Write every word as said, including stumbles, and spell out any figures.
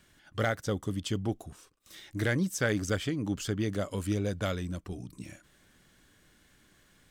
Brak całkowicie Buków. Granica ich zasięgu przebiega o wiele dalej na południe.